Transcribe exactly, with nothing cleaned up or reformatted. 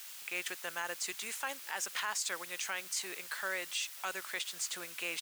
engage with them attitude. Do you find as a pastor when you're trying to encourage other Christians to engage,